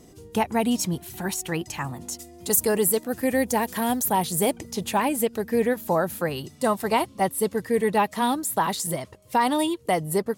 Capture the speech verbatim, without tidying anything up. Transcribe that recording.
Get ready to meet first-rate talent. Just go to ZipRecruiter.com slash zip to try ZipRecruiter for free. Don't forget, that's ZipRecruiter.com slash zip. Finally, that's ZipRecruiter.